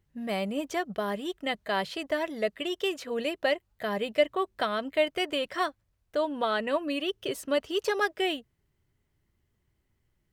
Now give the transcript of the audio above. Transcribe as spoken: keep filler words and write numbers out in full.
मैंने जब बारीक नक्काशीदार लकड़ी के झूले पर कारीगर को काम करते देखा तो मानो मेरी किस्मत ही चमक गई।